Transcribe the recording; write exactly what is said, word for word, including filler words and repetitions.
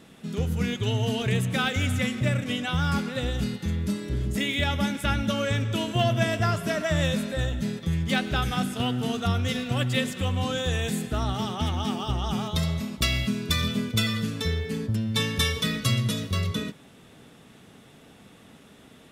Tu fulgor es caricia interminable, sigue avanzando en tu bóveda celeste y Atamasopo da mil noches como esta.